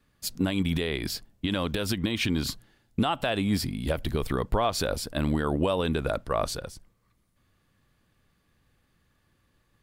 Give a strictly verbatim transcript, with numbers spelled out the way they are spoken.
It's ninety days. You know, designation is not that easy. You have to go through a process, and we're well into that process.